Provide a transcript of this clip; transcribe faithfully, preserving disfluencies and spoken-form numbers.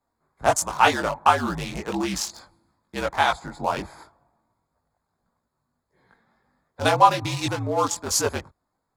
That's the higher irony, at least in a pastor's life. And I want to be even more specific.